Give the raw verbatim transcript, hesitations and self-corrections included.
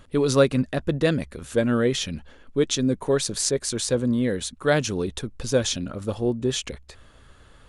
It was like an epidemic of veneration, which in the course of six or seven years gradually took possession of the whole district.